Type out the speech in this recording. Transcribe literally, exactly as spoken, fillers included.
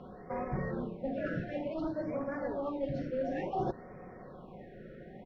Porque a igreja foi formada no nome de Deus.